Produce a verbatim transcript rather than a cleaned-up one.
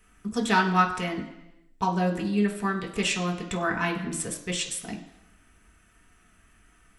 Uncle John walked in, although the uniformed official at the door eyed him suspiciously.